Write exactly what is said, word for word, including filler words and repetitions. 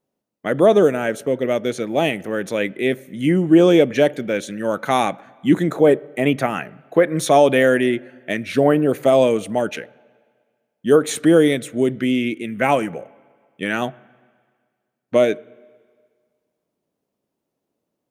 My brother and I have spoken about this at length, where it's like, if you really object to this and you're a cop, you can quit anytime. Quit in solidarity and join your fellows marching. Your experience would be invaluable, you know? But